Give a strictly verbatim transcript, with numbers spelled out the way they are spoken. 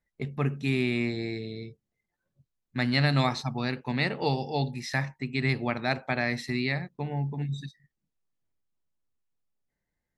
es porque mañana no vas a poder comer o, o quizás te quieres guardar para ese día. ¿Cómo, cómo se-